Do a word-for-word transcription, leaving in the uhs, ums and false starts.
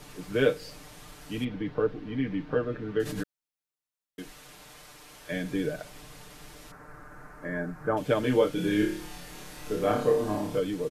is this. You need to be perfect. You need to be perfectly convicted and do that. And don't tell me what to do, because I'm going home and tell you what.